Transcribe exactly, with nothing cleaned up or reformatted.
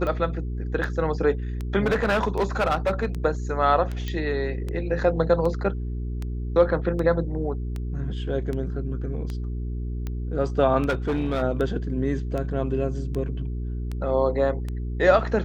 الافلام في تاريخ السينما المصريه. الفيلم ده كان هياخد اوسكار اعتقد، بس ما اعرفش ايه اللي خد مكانه اوسكار. هو كان فيلم جامد موت. انا مش فاكر مين خد مكانه اوسكار يا اسطى. عندك فيلم باشا تلميذ بتاع كريم عبد العزيز برضو، اه جامد. ايه اكتر